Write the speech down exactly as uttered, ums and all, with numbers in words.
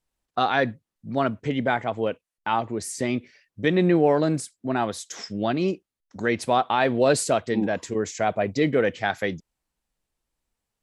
uh, I want to piggyback off what Alec was saying. Been to New Orleans when I was twenty. Great spot. I was sucked into that tourist trap. I did go to Cafe